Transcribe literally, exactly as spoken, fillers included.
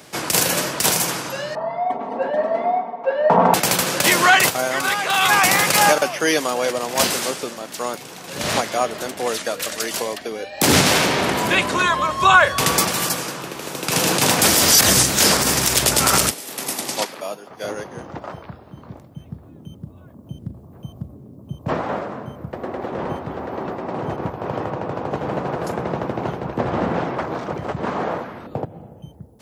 Get ready! Right, here they come! I got a tree in my way, but I'm watching most of my front. Oh my god, this M four has got some recoil to it. Stay clear, I'm gonna fire! Oh god, there's a guy right here.